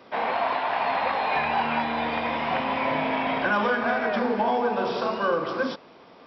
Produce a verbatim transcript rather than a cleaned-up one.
And I learned how to do them all in the suburbs. This